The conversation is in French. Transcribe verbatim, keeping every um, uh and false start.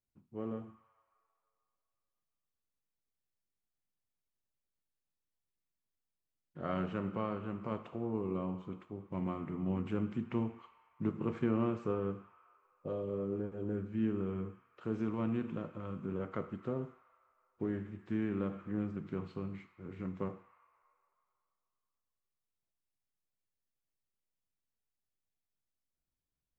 Voilà. Ah, j'aime pas, j'aime pas trop, là où se trouve pas mal de monde. J'aime plutôt, de préférence, euh, euh, les, les villes euh, très éloignées de la, euh, de la capitale pour éviter l'affluence de personnes. J- euh, J'aime pas.